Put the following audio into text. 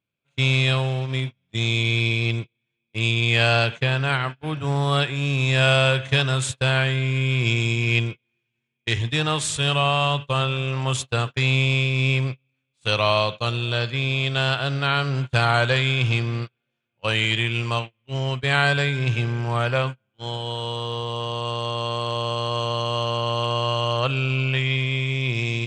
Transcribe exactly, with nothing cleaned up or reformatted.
يوم الدين إياك نعبد وإياك نستعين اهدنا الصراط المستقيم صراط الذين أنعمت عليهم غير المغضوب عليهم ولا الضالين